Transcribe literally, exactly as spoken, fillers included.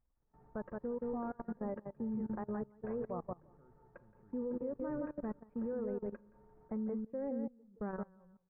but so far as I've seen, I like very well. You will give my respect to your lady, and Mister and Missus Brown.